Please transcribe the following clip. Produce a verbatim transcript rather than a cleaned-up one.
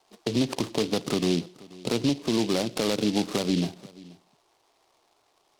És més costós de produir, però és més soluble que la riboflavina.